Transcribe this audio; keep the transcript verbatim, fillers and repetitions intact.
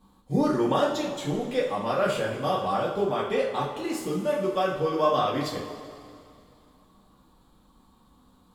હું રોમાંચિત છું કે અમારા શહેરમાં બાળકો માટે આટલી સુંદર દુકાન ખોલવામાં આવી છે.